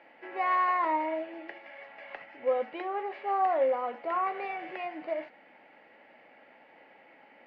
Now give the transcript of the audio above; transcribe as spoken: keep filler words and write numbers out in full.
They were beautiful like diamonds in the